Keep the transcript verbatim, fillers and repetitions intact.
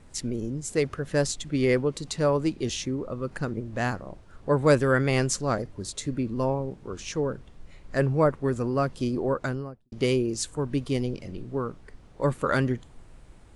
This means they profess to be able to tell the issue of a coming battle, or whether a man's life was to be long or short, and what were the lucky or unlucky days for beginning any work, or for undertaking